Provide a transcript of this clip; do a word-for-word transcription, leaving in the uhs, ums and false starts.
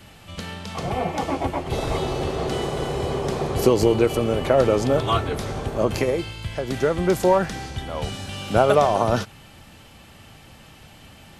Feels a little different than a car, doesn't it? A lot different. Okay. Have you driven before? No. Not at all, huh?